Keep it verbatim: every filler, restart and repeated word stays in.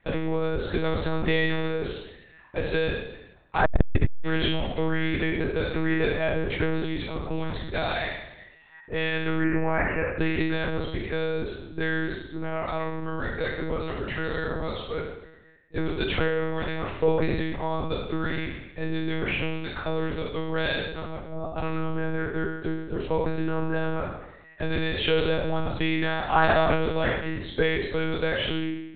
it was, because I was telling Daniel this. I said, I didn't original read it because that's the read that had the trilogy, Uncle Wants to Die. And the reason why I kept leading them was because there's, now I don't remember exactly what number trailer it was, but it was the trailer where they were focusing on the three, and they were showing the colors of the red. And I'm like, well, I don't know, man, they're, they're, they're, they're focusing on them. And then it showed that one scene that I thought it was like in space, but it was actually